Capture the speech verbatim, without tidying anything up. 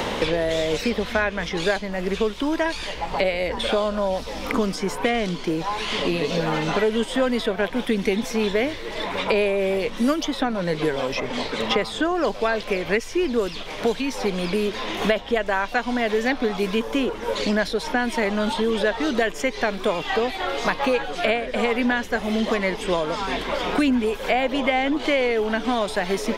I fitofarmaci usati in agricoltura eh, sono consistenti in, in produzioni soprattutto intensive e non ci sono nel biologico, c'è solo qualche residuo, pochissimi di vecchia data, come ad esempio il D D T, una sostanza che non si usa più dal settantotto ma che è, è rimasta comunque nel suolo. Quindi è evidente una cosa, che si